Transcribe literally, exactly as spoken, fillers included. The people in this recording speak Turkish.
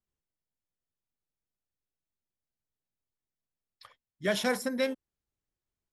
Yaşarsın